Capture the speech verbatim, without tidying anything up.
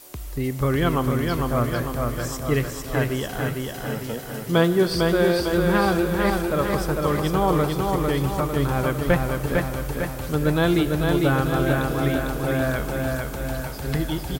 Det är i början av början av skräckkarriär. Men just, Men just den här, efter att ha sett originalet, så tycker jag inte att den här är bättre. Men den är lite modernare, lite